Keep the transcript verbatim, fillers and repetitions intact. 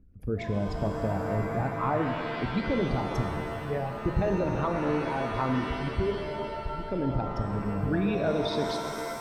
First row is fucked up. Like that, I, if you come in top ten, yeah, depends on how many out of how many people, you come in top ten. Three out of six